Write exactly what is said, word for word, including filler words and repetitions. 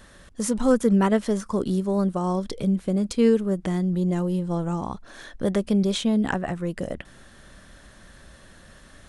The supposed metaphysical evil involved in finitude would then be no evil at all, but the condition of every good.